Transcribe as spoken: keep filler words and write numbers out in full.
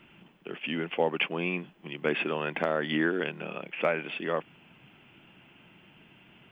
they're few and far between when you base it on an entire year, and uh, excited to see our